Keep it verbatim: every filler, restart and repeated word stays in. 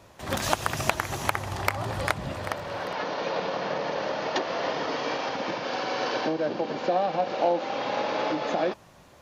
Der Kommissar hat auf die Zeit